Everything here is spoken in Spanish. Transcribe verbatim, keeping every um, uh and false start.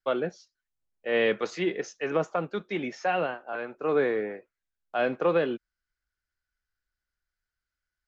actuales, eh, pues sí, es, es bastante utilizada adentro de adentro del